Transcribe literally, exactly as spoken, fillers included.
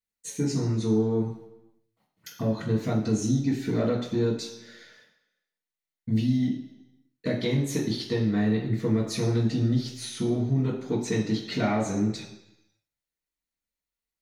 und so auch eine Fantasie gefördert wird. Wie ergänze ich denn meine Informationen, die nicht so hundertprozentig klar sind?